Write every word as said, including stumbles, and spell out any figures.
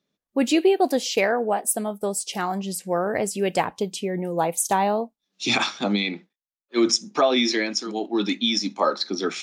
Would you be able to share what some of those challenges were as you adapted to your new lifestyle? Yeah, I mean, it would probably easier to answer what were the easy parts because they're